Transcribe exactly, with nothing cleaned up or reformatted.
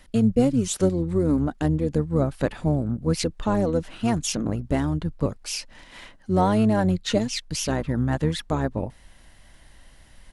In Betty's little room under the roof at home was a pile of handsomely bound books, lying on a chest beside her mother's Bible.